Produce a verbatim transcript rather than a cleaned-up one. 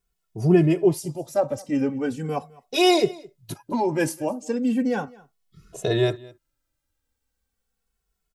Vous l'aimez aussi pour ça, parce qu'il est de mauvaise humeur et de mauvaise foi. C'est l'ami Julien. Salut à